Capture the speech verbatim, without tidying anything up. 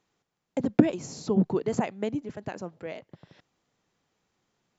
and the bread is so good there's like many different types of bread